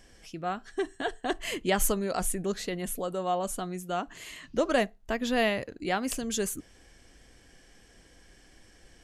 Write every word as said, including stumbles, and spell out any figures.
chyba. Ja som ju asi dlhšie nesledovala, sa mi zdá. Dobre, takže ja myslím, že